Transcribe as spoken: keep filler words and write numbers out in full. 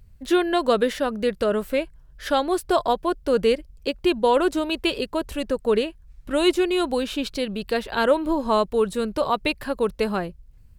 এর জন্য গবেষকদের তরফে সমস্ত অপত্যদের একটি বড় জমিতে একত্রিত করে প্রয়োজনীয় বৈশিষ্ট্যের বিকাশ আরম্ভ হওয়া পর্যন্ত অপেক্ষা করতে হয়।